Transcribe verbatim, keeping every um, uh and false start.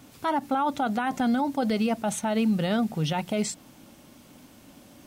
Para Plauto, a data não poderia passar em branco, já que a história